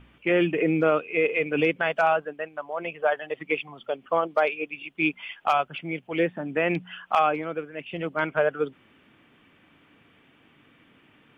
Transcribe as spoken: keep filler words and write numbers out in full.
killed in the in the late night hours, and then in the morning his identification was confirmed by A D G P uh, Kashmir Police, and then uh, you know there was an exchange of gunfire that was